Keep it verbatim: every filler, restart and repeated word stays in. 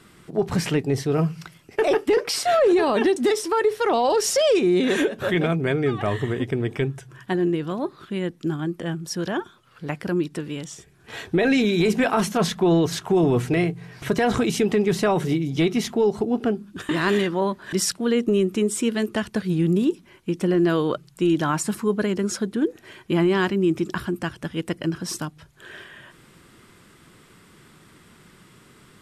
opgesluit nie, Sura? Ek dink so, ja, dit dis wat die verhaal sê. Goeienaand Melanie en welkom by Ek en my kind. Hallo Neville, goeienaand um, Sura, lekker om hier te wees. Melanie, jy is by Astra skool skoolhoof, né? Vertel gou ietsie omtrent jouself, jy, jy het die skool geopen? Ja Neville, die skool het negentien sewenentagtig Junie, het hulle nou die laaste voorbereidings gedoen. Januarie negentien agt agt het ek ingestap.